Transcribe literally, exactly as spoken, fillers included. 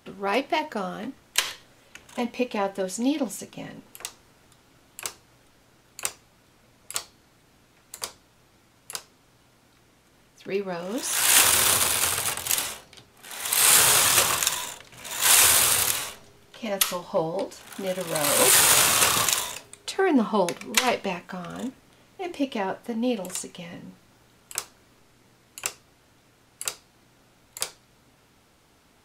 right back on and pick out those needles again. Three rows. Cancel hold, knit a row, turn the hold right back on, and pick out the needles again.